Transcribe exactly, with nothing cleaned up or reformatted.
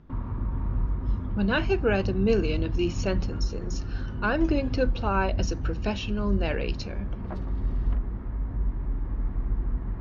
When I have read a million of these sentences, I'm going to apply as a professional narrator.